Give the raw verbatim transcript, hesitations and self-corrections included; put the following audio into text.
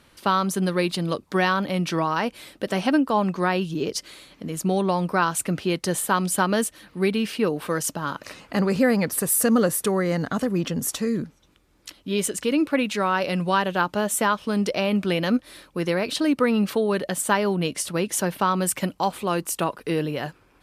Farms in the region look brown and dry, but they haven't gone grey yet, and there's more long grass compared to some summers, ready fuel for a spark. And we're hearing it's a similar story in other regions too. Yes, it's getting pretty dry in Wairarapa, Southland and Blenheim, where they're actually bringing forward a sale next week so farmers can offload stock earlier.